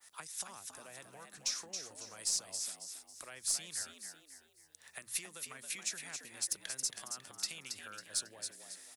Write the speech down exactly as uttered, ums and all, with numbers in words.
I thought that I had more control over myself, but I have seen her, and feel that my future happiness depends upon obtaining her as a wife.